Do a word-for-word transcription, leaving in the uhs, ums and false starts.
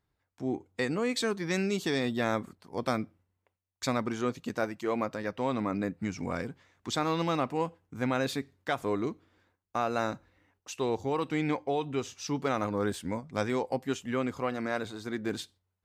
που ενώ ήξερε ότι δεν είχε για όταν ξαναμπριζώθηκε τα δικαιώματα για το όνομα NetNewsWire, που σαν όνομα να πω δεν μ' αρέσει καθόλου, αλλά στο χώρο του είναι όντως σούπερ αναγνωρίσιμο. Δηλαδή όποιος λιώνει χρόνια με αρ ες ες readers